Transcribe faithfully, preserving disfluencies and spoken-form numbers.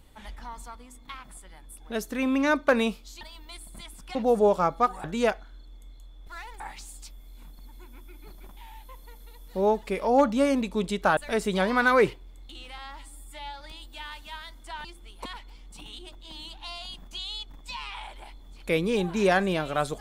That caused all these accidents. Live streaming apa nih? Kok bawa-bawa kapak dia? Oke, oh dia yang dikunci tadi. Eh sinyalnya mana weh? Kayaknya India nih yang kerasukan.